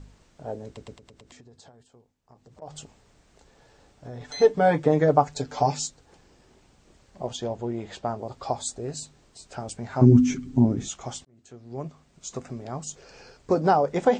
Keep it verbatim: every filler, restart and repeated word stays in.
and then to the total at the bottom. Uh, if hit mode again, go back to cost. Obviously I've already explained what a cost is. It tells me how much oh, it's cost me to run stuff in my house. But now if I